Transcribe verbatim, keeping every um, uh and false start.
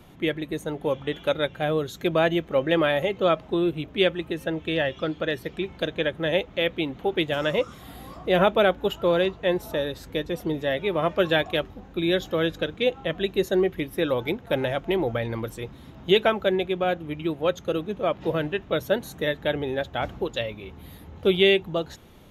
Hippie application को update कर रखा है और उसके बाद ये प्रॉब्लम आया है, तो आपको हिप्पी एप्लीकेशन के आइकॉन पर ऐसे क्लिक करके रखना है, ऐप इन्फो पे जाना है। यहाँ पर आपको स्टोरेज एंड स्केचेस मिल जाएंगे, वहाँ पर जाके आपको क्लियर स्टोरेज करके एप्लीकेशन में फिर से लॉगिन करना है अपने मोबाइल नंबर से। ये काम करने के बाद वीडियो वॉच करोगे तो आपको हंड्रेड परसेंट स्क्रैच कार्ड मिलना स्टार्ट हो जाएगी। तो ये एक बग